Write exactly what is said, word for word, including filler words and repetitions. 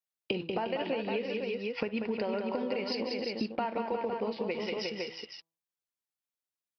El padre Reyes fue diputado al Congreso y párroco por dos veces.